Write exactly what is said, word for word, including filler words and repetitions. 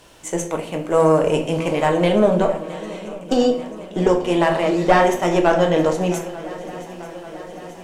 por ejemplo, en general en el mundo, y lo que la realidad está llevando en el dos mil